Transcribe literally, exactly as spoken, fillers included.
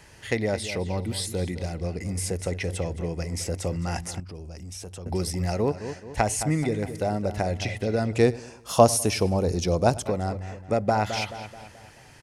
خیلی از شما دوست دارید در واقع این سه تا کتاب رو و این سه تا متن رو و این سه تا گزینه رو تصمیم گرفتم و ترجیح دادم که خواست شما رو اجابت کنم و بخش